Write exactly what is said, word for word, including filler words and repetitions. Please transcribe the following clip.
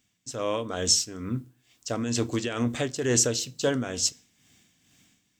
말씀 잠언서 구 장 팔 절에서 십 절 말씀